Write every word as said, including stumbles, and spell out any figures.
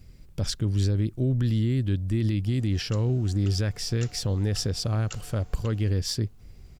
parce que vous avez oublié de déléguer des choses, des accès qui sont nécessaires pour faire progresser